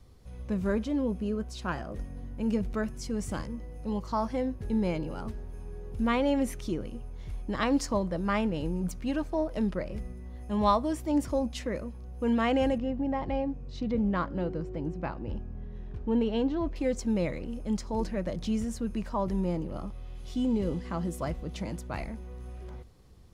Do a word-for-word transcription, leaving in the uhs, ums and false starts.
The virgin will be with child and give birth to a son, and will call him Emmanuel. My name is Keely, and I'm told that my name means beautiful and brave. And while those things hold true, when my Nana gave me that name, she did not know those things about me. When the angel appeared to Mary and told her that Jesus would be called Emmanuel, he knew how his life would transpire.